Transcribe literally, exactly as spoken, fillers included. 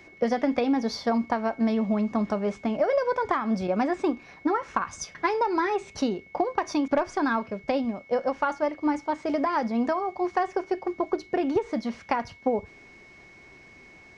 Eu já tentei, mas o chão tava meio ruim, então talvez tenha... Eu ainda vou tentar um dia, mas assim, não é fácil. Ainda mais que, com o patins profissional que eu tenho, eu, eu faço ele com mais facilidade. Então eu confesso que eu fico com um pouco de preguiça de ficar, tipo...